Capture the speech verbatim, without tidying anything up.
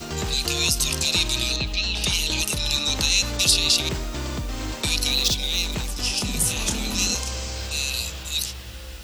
الجواز تقريبا على الأقل فيه العديد من المعطيات باش يعيش حياته الاجتماعية من الخصوص المساج والولادة